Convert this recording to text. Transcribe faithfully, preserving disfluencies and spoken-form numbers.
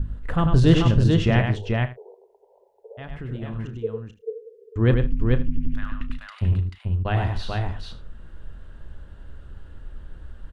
Composition, Composition of the jack is jack. After the owner's the owner's rip rip found contained glass glass.